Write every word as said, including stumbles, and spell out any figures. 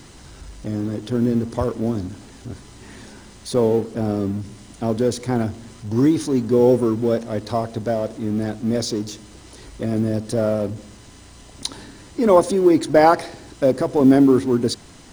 and it turned into part one. So um, I'll just kind of briefly go over what I talked about in that message. And that, uh, you know, a few weeks back, a couple of members were discussing